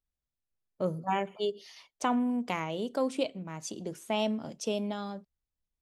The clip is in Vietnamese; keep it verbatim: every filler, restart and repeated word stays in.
Ở ra khi trong cái câu chuyện mà chị được xem ở trên ờ,